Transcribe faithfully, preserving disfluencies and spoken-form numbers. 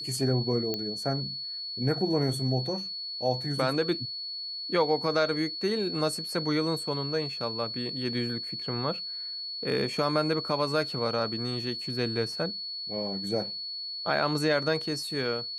etkisiyle bu böyle oluyor. Sen ne kullanıyorsun motor? altı yüzlük. Bende bir yok o kadar büyük değil. Nasipse bu yılın sonunda inşallah bir yedi yüzlük fikrim var. Ee, şu an bende bir Kawasaki var abi. Ninja iki yüz elli S L. Aa, güzel. Ayağımızı yerden kesiyor.